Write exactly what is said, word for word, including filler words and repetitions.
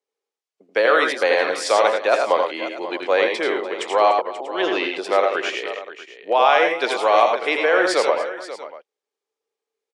Barry's band, Sonic Death Monkey, will be playing too, which Rob really does not appreciate. Why does Rob hate Barry so much?